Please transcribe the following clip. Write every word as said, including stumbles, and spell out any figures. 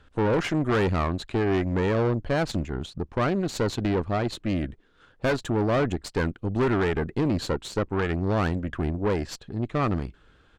For ocean greyhounds carrying mail and passengers, the prime necessity of high speed has to a large extent obliterated any such separating line between waste and economy.